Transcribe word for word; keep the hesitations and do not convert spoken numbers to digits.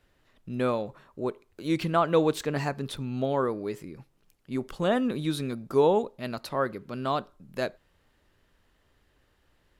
No, what you cannot know what's going to happen tomorrow with you. You plan using a goal and a target, but not that